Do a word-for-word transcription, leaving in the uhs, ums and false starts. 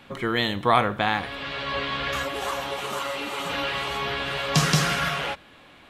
roped her in and brought her back.